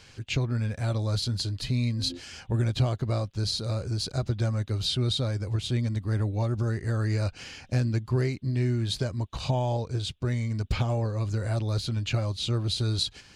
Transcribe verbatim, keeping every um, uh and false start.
children and adolescents and teens. We're going to talk about this uh, this epidemic of suicide that we're seeing in the greater Waterbury area, and the great news that McCall is bringing the power of their adolescent and child services